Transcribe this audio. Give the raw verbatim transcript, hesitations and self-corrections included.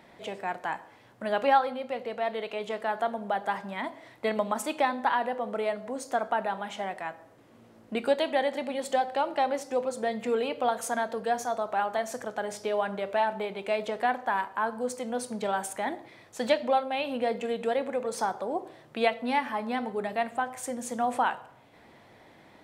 Jakarta. Menanggapi hal ini, pihak D P R D D K I Jakarta membantahnya dan memastikan tak ada pemberian booster pada masyarakat. Dikutip dari Tribunnews dot com, Kamis dua puluh sembilan Juli, pelaksana tugas atau P L T Sekretaris Dewan D P R D D K I Jakarta, Agustinus menjelaskan, sejak bulan Mei hingga Juli dua ribu dua puluh satu, pihaknya hanya menggunakan vaksin Sinovac.